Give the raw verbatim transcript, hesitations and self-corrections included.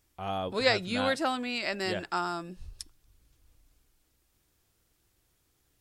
Uh, well, yeah, you not... were telling me, and then yeah. um,